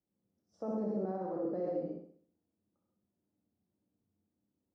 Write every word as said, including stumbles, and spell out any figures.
Something's the matter with the baby.